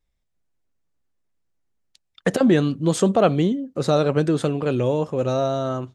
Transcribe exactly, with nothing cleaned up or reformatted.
Están bien, no son para mí, o sea, de repente usan un reloj, ¿verdad?